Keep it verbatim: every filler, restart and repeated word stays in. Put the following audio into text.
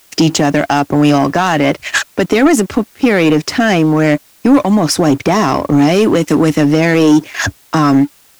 each other up and we all got it. But there was a p- period of time where you were almost wiped out, right? With with a very um,